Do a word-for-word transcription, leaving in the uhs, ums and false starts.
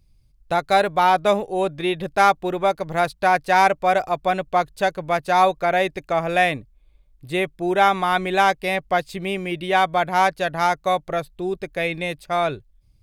तकर बादहुँ ओ दृढ़तापूर्वक भ्रष्टाचार पर अपन पक्षक बचाव करैत कहलनि, जे पूरा मामिलाकेँ पच्छिमी मीडिया बढ़ा चढ़ा कऽ प्रस्तुत कयने छल।